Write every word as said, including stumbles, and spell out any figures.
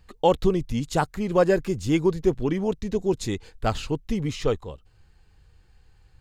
অর্থনীতি চাকরির বাজারকে যে গতিতে পরিবর্তিত করছে তা সত্যিই বিস্ময়কর।